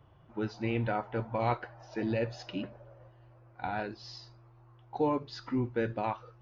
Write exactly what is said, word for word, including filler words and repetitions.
was named after Bach Zelewski as Korpsgruppe Bach.